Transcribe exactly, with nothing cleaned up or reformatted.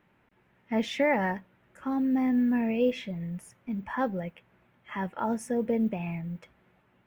Ashura commemorations in public have also been banned.